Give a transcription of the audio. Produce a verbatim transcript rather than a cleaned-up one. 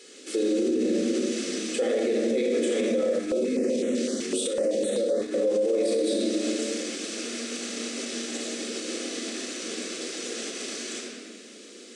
food and trying to get a paper trained on our movie. We're starting to discover our own voices.